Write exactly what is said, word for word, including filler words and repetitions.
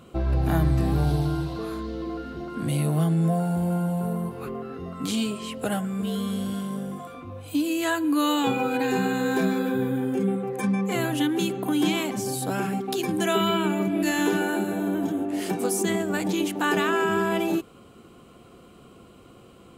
Amor, meu amor, diz pra mim, e agora? Eu já me conheço, ai que droga. Você vai disparar e